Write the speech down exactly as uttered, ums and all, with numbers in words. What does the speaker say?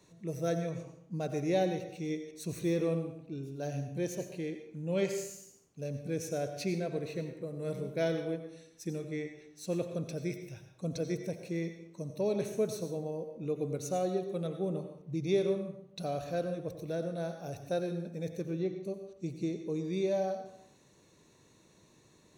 los daños materiales que sufrieron las empresas, que no es la empresa china, por ejemplo, no es Rucalwe, sino que son los contratistas. Contratistas que con todo el esfuerzo, como lo conversaba ayer con algunos, vinieron, trabajaron y postularon a, a estar en, en este proyecto y que hoy día